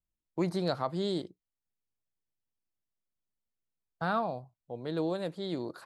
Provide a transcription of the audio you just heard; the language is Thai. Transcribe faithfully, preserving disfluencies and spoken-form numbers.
อุ้ยจริงเหรอครับพี่อ้าวผมไม่รู้เนี่ยพี่อยู่